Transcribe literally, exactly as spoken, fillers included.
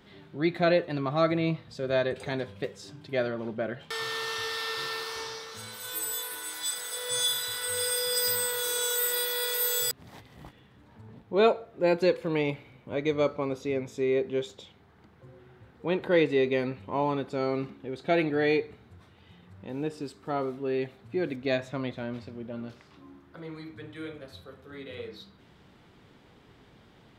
recut it in the mahogany so that it kind of fits together a little better. Well, that's it for me. I give up on the C N C. It just went crazy again, all on its own. It was cutting great, and this is probably, if you had to guess, how many times have we done this? I mean, we've been doing this for three days.